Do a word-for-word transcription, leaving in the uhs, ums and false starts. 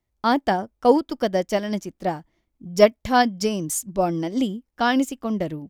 ಆತ ಕೌತುಕದ ಚಲನಚಿತ್ರ ಜಠ್ಟ ಜೇಮ್ಸ್ ಬಾಂಡ್‌ನಲ್ಲಿ ಕಾಣಿಸಿಕೊಂಡರು.